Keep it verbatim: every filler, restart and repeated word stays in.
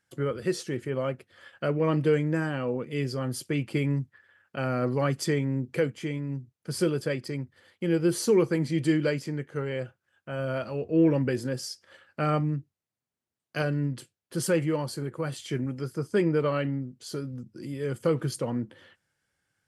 about the history, if you like. Uh, what I'm doing now is I'm speaking, uh, writing, coaching, facilitating, you know, the sort of things you do late in the career, uh, all on business. Um, and to save you asking the question, the, the thing that I'm so, you know, focused on